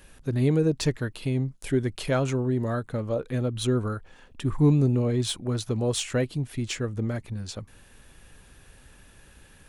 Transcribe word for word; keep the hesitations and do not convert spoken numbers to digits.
The name of the ticker came through the casual remark of a, an observer to whom the noise was the most striking feature of the mechanism.